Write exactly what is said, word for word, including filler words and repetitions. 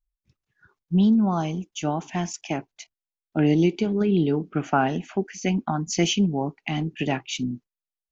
Meanwhile, Joff has kept a relatively low profile, focusing on session work and production.